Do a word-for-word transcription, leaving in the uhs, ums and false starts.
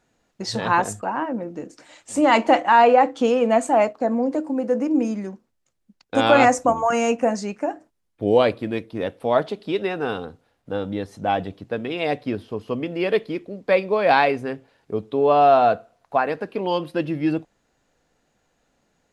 De churrasco. Ai, meu Deus. Sim, aí, tá- aí aqui, nessa época, é muita comida de milho. Tu Ah, conhece sim. pamonha e canjica? Pô, aqui, daqui, é forte aqui, né? Na, na minha cidade aqui também é aqui. Eu sou, sou mineiro aqui com o pé em Goiás, né? Eu tô a quarenta quilômetros da divisa